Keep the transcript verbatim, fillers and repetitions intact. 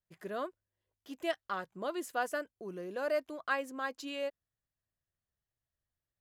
विक्रम, कितें आत्मविस्वासान उलयलो रे तूं आयज माचयेर!